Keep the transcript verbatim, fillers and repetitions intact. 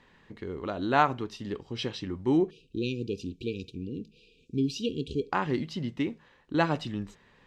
Donc euh, voilà, l'art doit-il rechercher le beau, l'art doit-il plaire à tout le monde, mais aussi entre art et utilité, l'art a-t-il une